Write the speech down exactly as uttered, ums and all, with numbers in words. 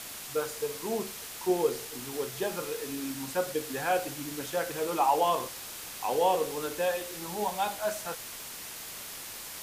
بس الروت كوز اللي هو الجذر المسبب لهذه المشاكل هذول عوارض عوارض ونتائج انه هو ما تاسس